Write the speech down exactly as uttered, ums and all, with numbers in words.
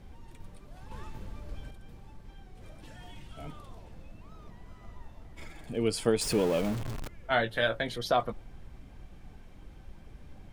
It was first to eleven. All right, Chad. Thanks for stopping.